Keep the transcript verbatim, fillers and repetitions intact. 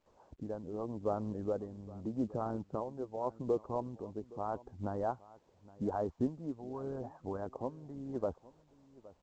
die dann irgendwann über den digitalen Zaun geworfen bekommt und sich fragt, naja, wie heiß sind die wohl, woher kommen die, was